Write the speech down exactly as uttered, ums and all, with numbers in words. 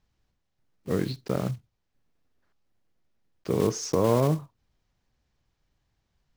Hoje tá. Tô só.